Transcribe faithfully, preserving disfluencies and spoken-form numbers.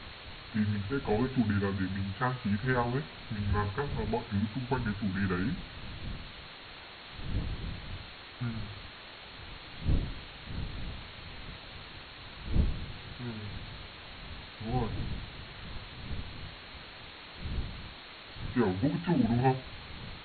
thì mình sẽ có cái chủ đề nào để mình trang trí theo ấy, mình làm các mọi thứ xung quanh cái chủ đề đấy. Ừ. Ừ. Đúng rồi, kiểu vũ trụ đúng không?